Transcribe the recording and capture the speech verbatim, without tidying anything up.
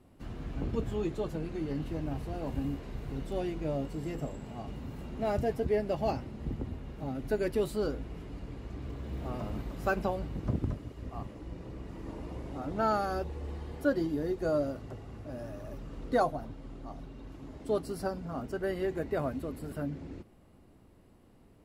不足以做成一个圆圈啊，所以我们有做一个直接头啊。那在这边的话，啊，这个就是啊三通啊啊，那这里有一个呃吊环啊做支撑啊，这边也有一个吊环做支撑。